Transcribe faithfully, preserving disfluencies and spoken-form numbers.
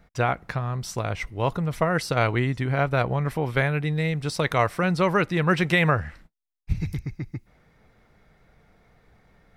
dot com slash welcome to Fireside. We do have that wonderful vanity name, just like our friends over at the Emergent Gamer.